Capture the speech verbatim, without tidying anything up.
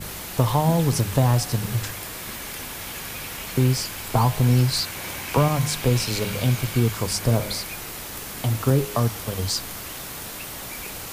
The hall was a vast and intricate. Trees, balconies, broad spaces of amphitheatral steps, and great archways.